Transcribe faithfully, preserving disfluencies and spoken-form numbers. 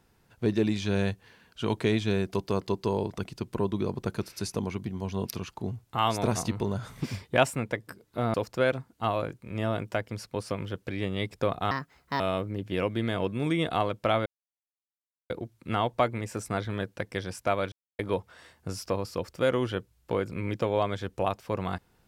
vedeli, že, že OK, že toto a toto, takýto produkt alebo takáto cesta môže byť možno trošku strastiplná. Jasné, tak uh, software, ale nielen takým spôsobom, že príde niekto a uh, my vyrobíme od nuly, ale práve naopak my sa snažíme také, že stavať ego z toho softveru, že povedz, my to voláme, že platforma.